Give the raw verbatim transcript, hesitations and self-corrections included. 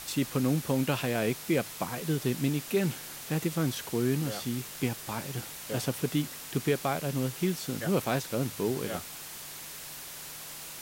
sige, på nogle punkter har jeg ikke bearbejdet det, men igen, hvad er det for en skrøne ja. at sige bearbejdet? Ja. Altså fordi du bearbejder noget hele tiden. Ja. Nu har jeg faktisk skrevet en bog, eller? Ja.